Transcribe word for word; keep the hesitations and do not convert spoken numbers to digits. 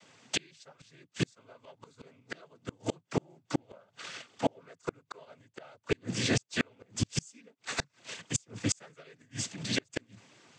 티샷이 비싸나 먹고서는 나와도 부부와 보험에 들을 거 아니다. Digestione difficile. E sono fissato alle distinzioni.